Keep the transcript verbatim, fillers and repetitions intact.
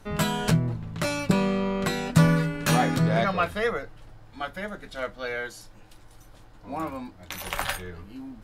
Right, exactly. You know, my favorite, my favorite guitar players. One of them, I think that's two. You